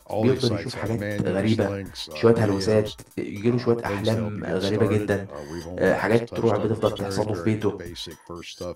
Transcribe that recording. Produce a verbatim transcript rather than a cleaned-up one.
all these بيفضل يشوف sites have حاجات manuals, غريبة، links, uh, شوية هلوسات، videos, يجيله uh, شوية links to help أحلام you get غريبة started. جدا، Uh, we won't آه، حاجات touch رعب on تفضل touch تحصل له في very بيته. basic first stuff